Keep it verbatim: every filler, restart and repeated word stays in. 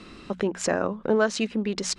I think so, unless you can be dis-